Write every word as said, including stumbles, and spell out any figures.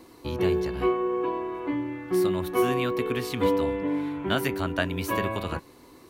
言いたいんじゃない。その普通によって苦しむ人をなぜ簡単に見捨てることが